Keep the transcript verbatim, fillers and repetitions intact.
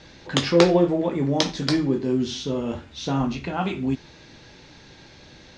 control over what you want to do with those uh, sounds. You can have it weak.